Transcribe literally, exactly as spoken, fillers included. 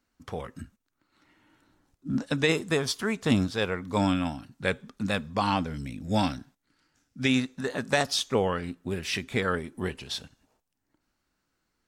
important. They, there's three things that are going on that that bother me. One, the that story with Sha'Carri Richardson.